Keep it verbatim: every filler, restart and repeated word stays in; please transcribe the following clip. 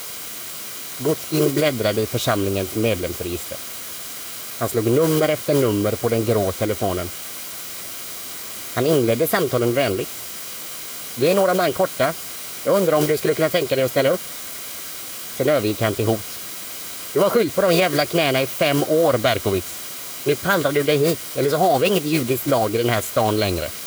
Gott inbläddrade i församlingens medlemsregister. Han slog nummer efter nummer på den grå telefonen. Han inledde samtalen vänligt. Det är några man korta. Jag undrar om du skulle kunna tänka dig att ställa upp. Sen övergick han till hot. Du har skyllt på de jävla knäna i fem år, Berkowitz. Nu pallrar du dig hit, eller så har vi inget judiskt lag i den här stan längre.